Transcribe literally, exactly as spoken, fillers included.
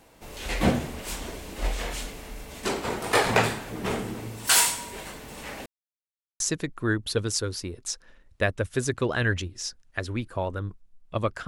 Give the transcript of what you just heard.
Specific groups of associates, that the physical energies, as we call them, of a